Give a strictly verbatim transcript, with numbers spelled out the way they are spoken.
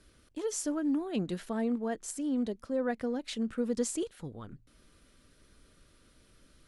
It is so annoying to find what seemed a clear recollection prove a deceitful one.